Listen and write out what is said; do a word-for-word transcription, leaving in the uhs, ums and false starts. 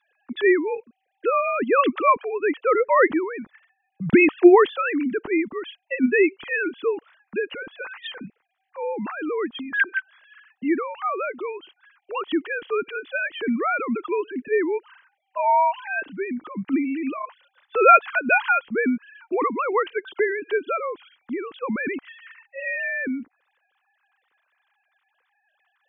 Zero. The young couple, they started arguing before signing the papers, and they canceled the transaction. Oh my Lord Jesus. You know how that goes. Once you cancel a transaction right on the closing table, all has been completely lost. So that's, that has been one of my worst experiences out of, you know, so many. And